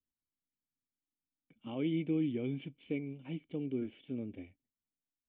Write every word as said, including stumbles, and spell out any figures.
아이돌 연습생 할 정도의 수준은 돼.